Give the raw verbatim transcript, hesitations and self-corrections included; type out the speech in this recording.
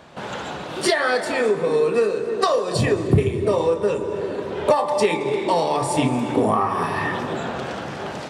正手何乐，倒手提刀刀，国情乌心肝。